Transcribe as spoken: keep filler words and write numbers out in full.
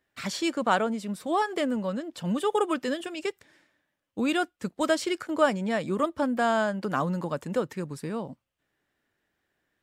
다시 그 발언이 지금 소환되는 거는 정무적으로 볼 때는 좀 이게 오히려 득보다 실이 큰 거 아니냐 이런 판단도 나오는 것 같은데 어떻게 보세요?